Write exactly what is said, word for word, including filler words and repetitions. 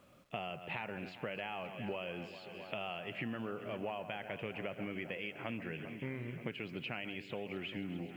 uh, pattern spread out was, uh, if you remember a while back, I told you about the movie The eight hundred, mm-hmm. which was the Chinese soldiers who